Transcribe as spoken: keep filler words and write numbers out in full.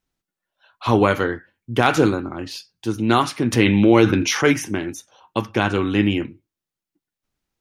However, gadolinite does not contain more than trace amounts of gadolinium.